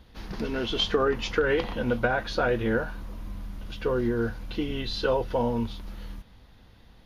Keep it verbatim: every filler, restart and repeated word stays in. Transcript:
Then there's a storage tray in the back side here to store your keys, cell phones,